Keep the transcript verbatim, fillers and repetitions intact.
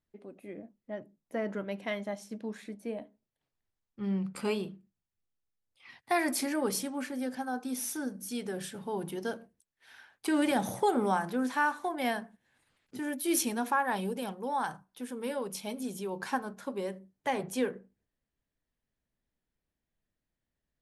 一部剧，那再准备看一下《西部世界》。嗯，可以。但是其实我《西部世界》看到第四季的时候，我觉得就有点混乱，就是它后面就是剧情的发展有点乱，就是没有前几季我看的特别带劲儿。